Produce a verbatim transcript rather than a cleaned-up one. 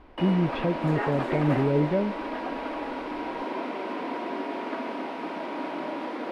Do you take me for a Don Diego?